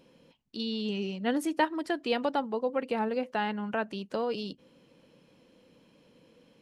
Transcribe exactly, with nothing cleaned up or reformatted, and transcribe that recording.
Y no necesitas mucho tiempo tampoco porque es algo que está en un ratito y